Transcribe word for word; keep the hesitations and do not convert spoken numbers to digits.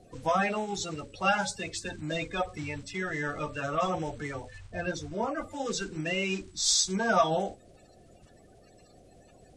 vinyls and the plastics that make up the interior of that automobile. And as wonderful as it may smell